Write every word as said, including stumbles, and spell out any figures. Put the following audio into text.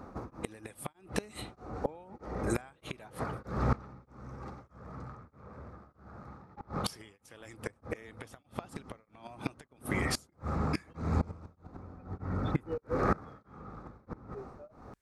el elefante o la jirafa? Sí, excelente. Eh, empezamos fácil, pero no, no te confíes.